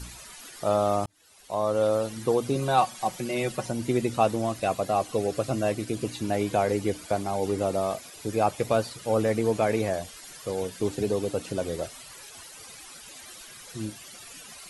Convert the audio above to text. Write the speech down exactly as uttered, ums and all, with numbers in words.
आ, और दो तीन मैं अपने पसंद की भी दिखा दूंगा, क्या पता आपको वो पसंद आए, क्योंकि कुछ नई गाड़ी गिफ्ट करना वो भी ज़्यादा, क्योंकि आपके पास ऑलरेडी वो गाड़ी है तो दूसरी दोगे तो अच्छा लगेगा।